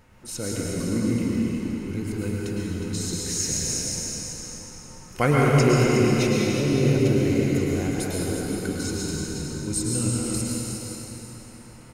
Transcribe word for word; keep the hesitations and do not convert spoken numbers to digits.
Citing reflecting success. Finally taking each only after they collapsed their ecosystem was not